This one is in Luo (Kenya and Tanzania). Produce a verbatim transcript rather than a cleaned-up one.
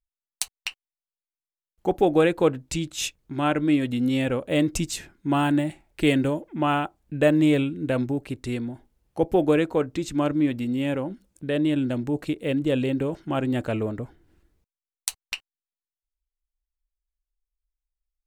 Kopogore kod tich mar miyo ji nyiero, en tich mane kendo ma Daniel Ndambuki timo? Kopogore kod tich mar miyo ji nyiero, Daniel Ndambuki en jalendo mar nyakalondo.